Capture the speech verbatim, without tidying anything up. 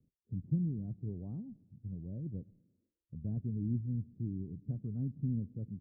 continue after a while, in a way, but back in the evenings to chapter nineteen of Second